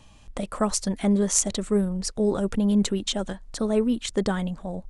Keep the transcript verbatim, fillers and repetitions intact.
They crossed an endless set of rooms, all opening into each other, till they reached the dining hall.